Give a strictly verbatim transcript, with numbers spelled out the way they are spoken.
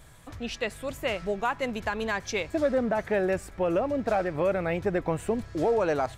Niște surse bogate în vitamina C. Să vedem dacă le spălăm într-adevăr înainte de consum. Ouăle la